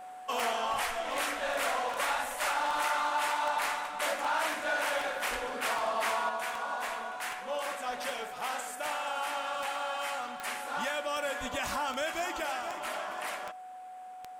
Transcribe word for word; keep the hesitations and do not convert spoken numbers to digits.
هستم. یه بار دیگه همه بگم